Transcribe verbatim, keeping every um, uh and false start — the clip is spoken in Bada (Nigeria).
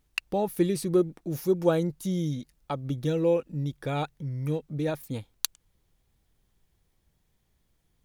Pon felix ufebwai ti abigen lo nika nyo be afin